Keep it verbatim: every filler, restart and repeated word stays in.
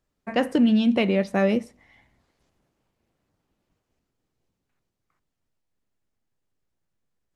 Sacas tu niño interior, ¿sabes?